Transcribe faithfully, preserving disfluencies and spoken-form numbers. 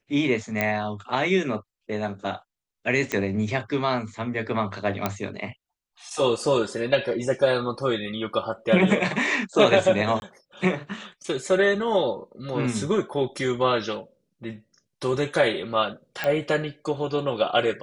いいですね。ああいうのってなんか、あれですよね。にひゃくまん、さんびゃくまんかかりますよね。そう、そうですね。なんか居酒屋のトイレによく貼ってあるような。そうですね。ほんそ、それの、もうすうん。ごい高級バージョンで、どでかい、まあ、タイタニックほどのがあれ